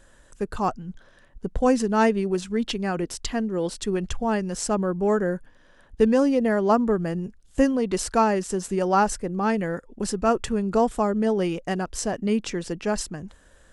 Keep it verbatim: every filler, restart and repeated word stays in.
the cotton. The poison ivy was reaching out its tendrils to entwine the summer border. The millionaire lumberman, thinly disguised as the Alaskan miner, was about to engulf our Millie and upset nature's adjustment.